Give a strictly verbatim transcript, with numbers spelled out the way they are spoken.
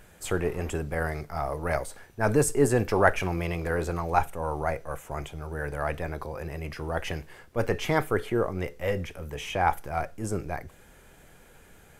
inserted into the bearing uh, rails. Now this isn't directional, meaning there isn't a left or a right or front and a rear. They're identical in any direction, but the chamfer here on the edge of the shaft uh, isn't that